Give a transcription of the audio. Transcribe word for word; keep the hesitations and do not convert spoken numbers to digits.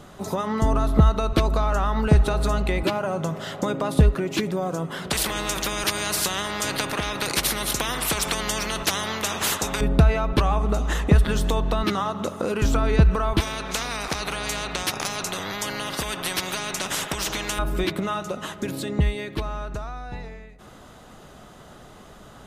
Хламну раз надо, только рамлить от звонки городом. Мой посыл кричит двором. Ты с моей второй, я сам, это правда. It's not spam, все, что нужно там, да. Убитая правда, если что-то надо, решает бравада. От рая до ада мы находим гада. Пушки нафиг надо, мир ценнее клада.